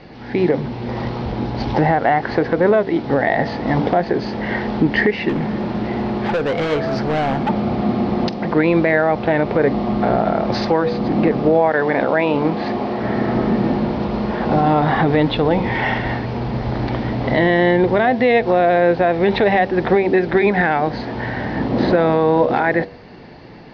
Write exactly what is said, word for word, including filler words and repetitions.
feed them to have access, because they love to eat grass, and plus it's nutrition for the eggs as well. A green barrel, I plan to put a uh, source to get water when it rains uh, eventually. And what I did was I eventually had this green this greenhouse, so I just